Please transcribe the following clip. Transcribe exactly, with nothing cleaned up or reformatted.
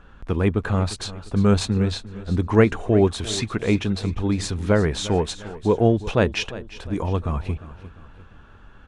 The labor castes, the mercenaries, and the great hordes of secret agents and police of various sorts were all pledged to the oligarchy.